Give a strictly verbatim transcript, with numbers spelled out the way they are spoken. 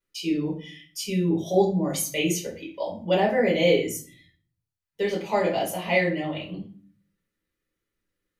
to, to hold more space for people. Whatever it is, there's a part of us, a higher knowing,